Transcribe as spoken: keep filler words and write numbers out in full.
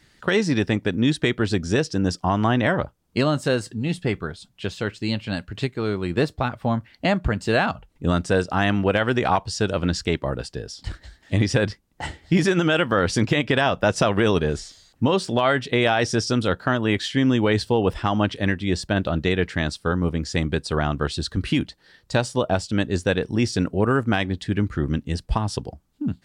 Crazy to think that newspapers exist in this online era. Elon says, newspapers, just search the internet, particularly this platform, and print it out. Elon says, I am whatever the opposite of an escape artist is. And he said, he's in the metaverse and can't get out. That's how real it is. Most large A I systems are currently extremely wasteful with how much energy is spent on data transfer, moving same bits around versus compute. Tesla estimate is that at least an order of magnitude improvement is possible. Hmm.